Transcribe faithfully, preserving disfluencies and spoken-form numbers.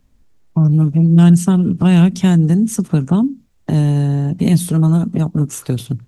Anladım. Yani sen bayağı kendin sıfırdan eee, bir enstrümanı yapmak istiyorsun.